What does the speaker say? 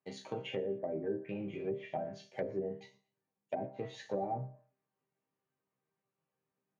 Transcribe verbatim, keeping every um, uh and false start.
is co-chaired by European Jewish Vice President Viacheslav